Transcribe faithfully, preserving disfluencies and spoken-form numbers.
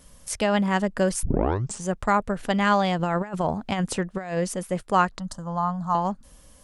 Let's go and have a ghost. This is a proper finale of our revel, answered Rose as they flocked into the long hall.